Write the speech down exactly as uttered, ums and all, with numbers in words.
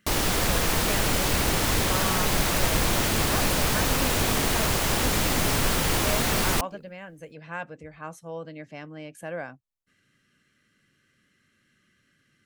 All the demands that you have with your household and your family, et cetera.